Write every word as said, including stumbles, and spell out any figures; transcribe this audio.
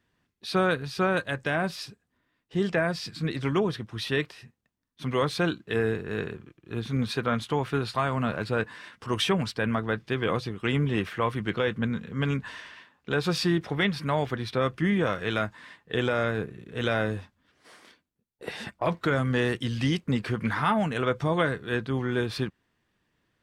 så, så er deres, hele deres sådan ideologiske projekt, som du også selv øh, øh, sådan sætter en stor fed streg under, altså produktionsdanmark, det er vel også et rimelig fluffy begreb, men, men lad os så sige provinsen over for de større byer, eller, eller, eller opgør med eliten i København, eller hvad pokker du vil se.